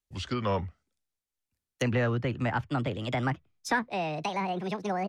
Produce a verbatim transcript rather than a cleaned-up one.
beskeden om? Den bliver uddelt med aftenomdeling i Danmark. Så øh, daler informationsniveauet